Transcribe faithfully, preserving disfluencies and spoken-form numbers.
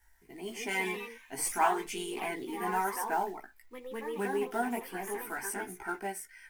divination, astrology, and even our spell work. When we burn a candle for a certain purpose,